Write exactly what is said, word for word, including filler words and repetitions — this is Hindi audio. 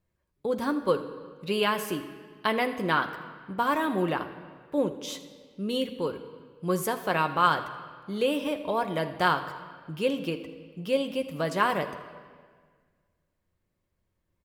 उधमपुर, रियासी, अनंतनाग, बारामूला, पुंछ, मीरपुर, मुज़फ़्फ़राबाद, लेह और लद्दाख, गिलगित, गिलगित वजारत,